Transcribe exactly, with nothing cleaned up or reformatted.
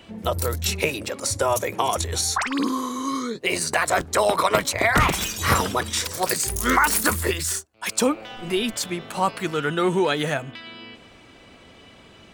The throat change of the starving artist. Is that a dog on a chair? How much for this masterpiece? I don't need to be popular to know who I am.